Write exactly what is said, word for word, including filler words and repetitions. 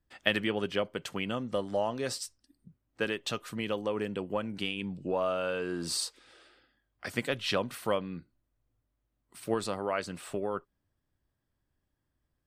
and to be able to jump between them. The longest that it took for me to load into one game was, I think I jumped from Forza Horizon four